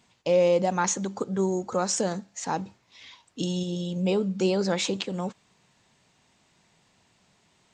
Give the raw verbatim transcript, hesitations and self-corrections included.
é, da massa do, do croissant, sabe? E, meu Deus, eu achei que eu não